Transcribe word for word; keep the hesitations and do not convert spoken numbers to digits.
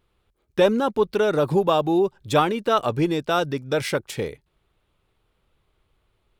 તેમના પુત્ર રઘુ બાબુ જાણીતા અભિનેતા દિગ્દર્શક છે.